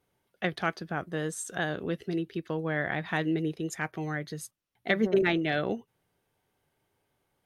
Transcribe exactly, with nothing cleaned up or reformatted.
I've talked about this uh, with many people where I've had many things happen where I just, everything Mhm. I know